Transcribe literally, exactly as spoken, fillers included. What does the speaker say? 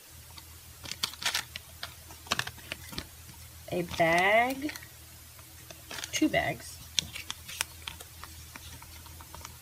a bag, two bags